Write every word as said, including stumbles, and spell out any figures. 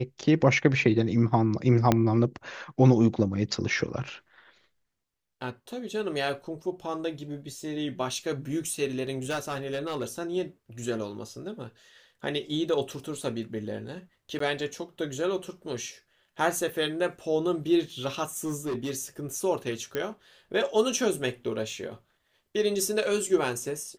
ki başka bir şeyden imhan, ilhamlanıp onu uygulamaya çalışıyorlar. Ya tabii canım, ya Kung Fu Panda gibi bir seri başka büyük serilerin güzel sahnelerini alırsa niye güzel olmasın, değil mi? Hani iyi de oturtursa birbirlerine, ki bence çok da güzel oturtmuş. Her seferinde Po'nun bir rahatsızlığı, bir sıkıntısı ortaya çıkıyor ve onu çözmekle uğraşıyor. Birincisinde özgüvensiz,